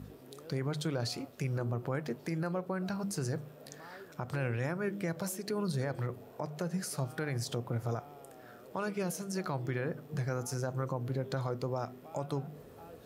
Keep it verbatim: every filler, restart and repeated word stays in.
তো এবার চলে আসি তিন নম্বর পয়েন্টে। তিন নম্বর পয়েন্টটা হচ্ছে যে আপনার র্যামের ক্যাপাসিটি অনুযায়ী আপনার অত্যাধিক সফটওয়্যার ইনস্টল করে ফেলা। অনেকে আছেন যে কম্পিউটারে দেখা যাচ্ছে যে আপনার কম্পিউটারটা হয়তো বা অত